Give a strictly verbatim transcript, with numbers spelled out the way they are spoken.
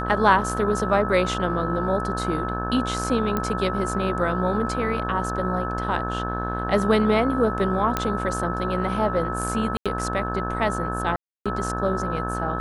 At last there was a vibration among the multitude, each seeming to give his neighbor a momentary aspen-like touch, as when men who have been watching for something in the heavens see the expected presence silently disclosing itself.